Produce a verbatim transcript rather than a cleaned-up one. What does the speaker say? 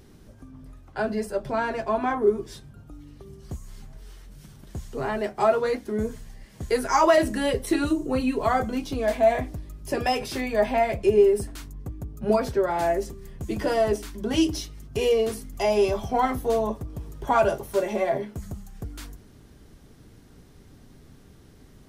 I'm just applying it on my roots. Applying it all the way through. It's always good too when you are bleaching your hair to make sure your hair is moisturized, because bleach is a harmful product for the hair.